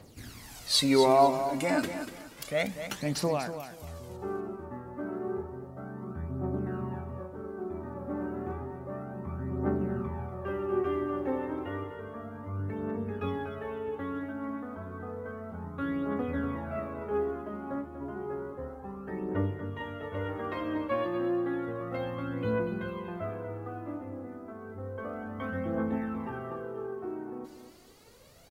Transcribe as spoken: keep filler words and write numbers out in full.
See you all again. Okay? Thanks a lot.